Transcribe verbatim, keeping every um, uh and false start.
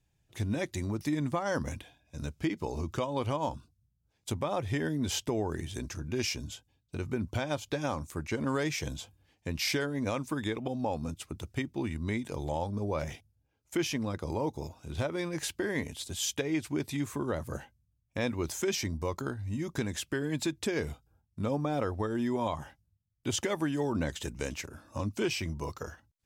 connecting with the environment and the people who call it home. It's about hearing the stories and traditions that have been passed down for generations and sharing unforgettable moments with the people you meet along the way. Fishing like a local is having an experience that stays with you forever. And with Fishing Booker, you can experience it too, no matter where you are. Discover your next adventure on Fishing Booker.